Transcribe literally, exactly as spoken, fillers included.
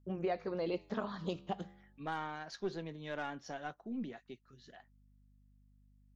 cumbia che un'elettronica. Ma scusami l'ignoranza, la cumbia che cos'è?